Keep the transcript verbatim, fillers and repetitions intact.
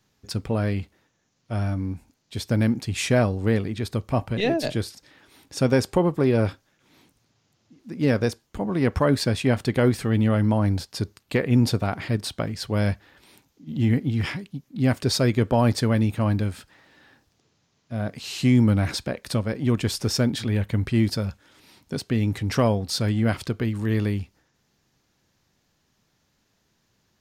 to play um, just an empty shell, really, just a puppet. Yeah. It's just so there's probably a yeah, there's probably a process you have to go through in your own mind to get into that headspace where you you you have to say goodbye to any kind of uh, human aspect of it. You're just essentially a computer that's being controlled. So you have to be really